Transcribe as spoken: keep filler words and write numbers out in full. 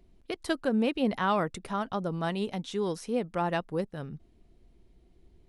It took him maybe an hour to count all the money and jewels he had brought up with him.